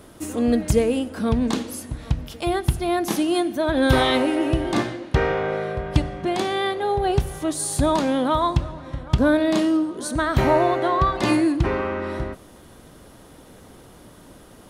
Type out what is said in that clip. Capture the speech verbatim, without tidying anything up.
When the day comes, can't stand seeing the light. You've been away for so long, gonna lose my hold on you.